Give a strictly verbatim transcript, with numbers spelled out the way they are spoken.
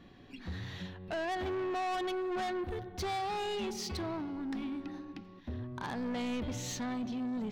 Early morning when the day is dawning, I lay beside you.